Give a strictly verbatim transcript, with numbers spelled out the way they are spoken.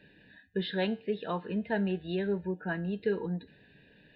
beschränkt sich auf intermediäre Vulkanite und